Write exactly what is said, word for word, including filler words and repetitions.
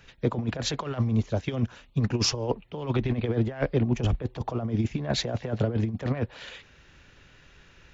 el comunicarse con la administración, incluso todo lo que tiene que ver ya en muchos aspectos con la medicina, se hace a través de Internet.